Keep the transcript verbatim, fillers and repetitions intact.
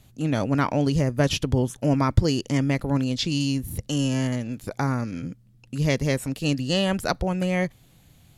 you know, when I only had vegetables on my plate and macaroni and cheese, and um, you had to have some candy yams up on there.